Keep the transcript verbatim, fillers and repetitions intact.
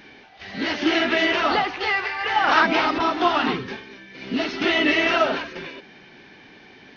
Let's live it up. Let's live it up. I got my money. Let's spin it up.